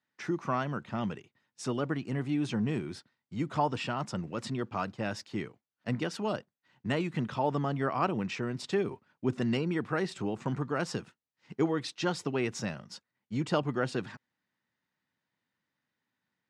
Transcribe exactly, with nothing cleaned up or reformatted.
True crime or comedy, celebrity interviews or news, you call the shots on what's in your podcast queue. And guess what? Now you can call them on your auto insurance too with the Name Your Price tool from Progressive. It works just the way it sounds. You tell Progressive